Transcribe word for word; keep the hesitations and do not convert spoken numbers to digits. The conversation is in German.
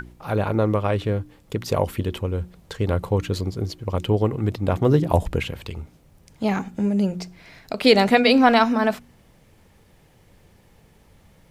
alle anderen Bereiche gibt es ja auch viele tolle Trainer, Coaches und Inspiratoren und mit denen darf man sich auch beschäftigen. Ja, unbedingt. Okay, dann können wir irgendwann ja auch mal eine